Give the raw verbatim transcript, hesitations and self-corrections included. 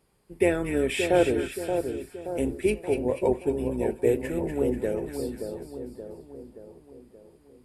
down their shutters, and people were opening their bedroom windows.